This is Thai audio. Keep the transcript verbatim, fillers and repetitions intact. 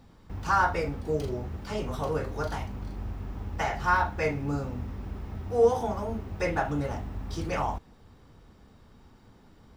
ถ้าเป็นกูถ้าเห็นว่าเขารวยกูก็แต่งแต่ถ้าเป็นมึงกูก็คงต้องเป็นแบบมึงนี่แหละคิดไม่ออก